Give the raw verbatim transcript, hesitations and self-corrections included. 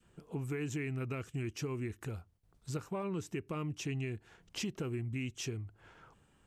obvezuje i nadahnjuje čovjeka. Zahvalnost je pamćenje čitavim bićem.